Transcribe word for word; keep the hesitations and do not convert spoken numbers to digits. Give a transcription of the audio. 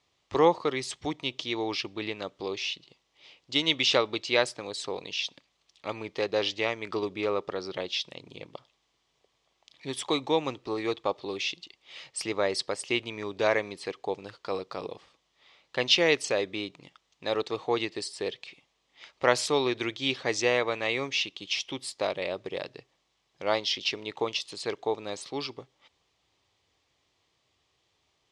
Прохор и спутники его уже были на площади. День обещал быть ясным и солнечным, омытое дождями голубело прозрачное небо. Людской гомон плывет по площади, сливаясь с последними ударами церковных колоколов. Кончается обедня, народ выходит из церкви. Просол и другие хозяева-наемщики чтут старые обряды. Раньше, чем не кончится церковная служба,